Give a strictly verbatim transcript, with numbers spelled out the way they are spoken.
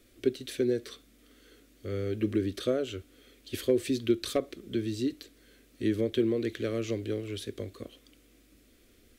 petite fenêtre euh, double vitrage qui fera office de trappe de visite et éventuellement d'éclairage ambiant, je ne sais pas encore.